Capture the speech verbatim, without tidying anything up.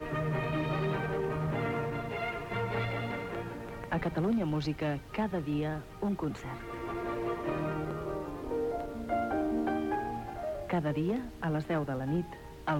A Catalunya Música, cada dia un concert. Cada dia, a les deu de la nit,